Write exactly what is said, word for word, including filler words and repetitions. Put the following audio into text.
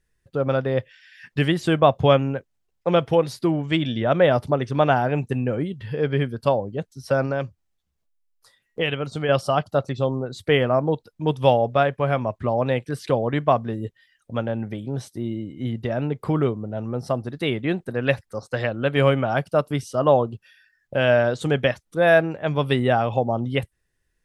Och jag menar, det, det visar ju bara på en, ja, men på en stor vilja med att man, liksom, man är inte nöjd överhuvudtaget. Sen är det väl som vi har sagt att liksom spela mot, mot Varberg på hemmaplan, egentligen ska det ju bara bli men en vinst i, i den kolumnen, men samtidigt är det ju inte det lättaste heller. Vi har ju märkt att vissa lag eh, som är bättre än, än vad vi är har man jätte